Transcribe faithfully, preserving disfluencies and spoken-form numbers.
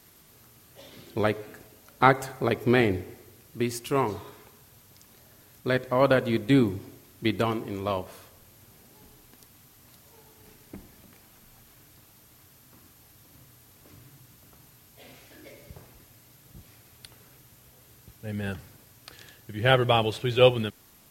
Like, act like men. Be strong. Let all that you do be done in love. Amen. If you have your Bibles, please open them.